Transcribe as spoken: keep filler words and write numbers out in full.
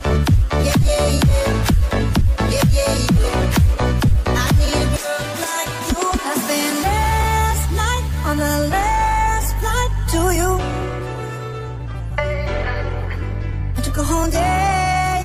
Go home.